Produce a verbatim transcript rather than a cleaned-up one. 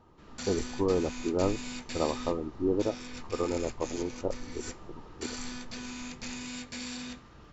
El escudo de la ciudad, trabajado en piedra, corona la cornisa de la estructura.